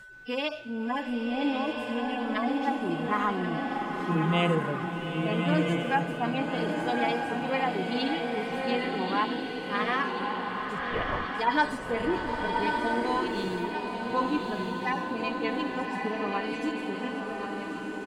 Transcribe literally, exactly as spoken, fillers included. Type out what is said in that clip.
che immagine non si mangia di rami. Primero. Entonces básicamente la historia es fuera de Bill que quiere robar a ya no a sus perritos, porque Congo y Congo y Florita tienen perritos que quieren robar a sus perritos.